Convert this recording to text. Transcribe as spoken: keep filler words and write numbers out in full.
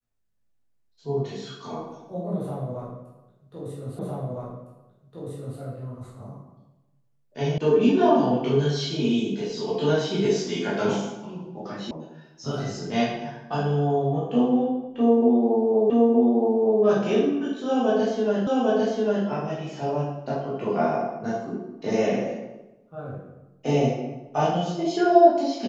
そうですか。奥野さんは投資はさんは投資はされてますか？えっと、今はおとなしいです。おとなしいですって言い方もおかしい。そうではい。すね。あの、もともとは、現物は私は、私はあまり触ったことがなくって、はい。ええ、あの、最初は確か